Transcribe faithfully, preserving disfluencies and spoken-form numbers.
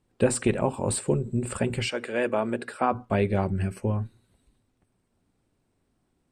Das geht auch aus Funden fränkischer Gräber mit Grabbeigaben hervor.